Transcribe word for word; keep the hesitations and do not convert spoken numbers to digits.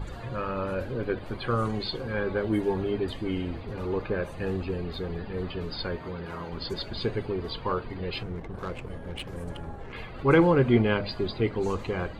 uh, the, the terms uh, that we will need as we uh, look at engines and engine cycle analysis, specifically the spark ignition and the compression ignition engine. What I want to do next is take a look at